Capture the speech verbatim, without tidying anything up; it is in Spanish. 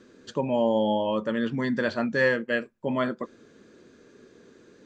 Es como, también es muy interesante ver cómo es,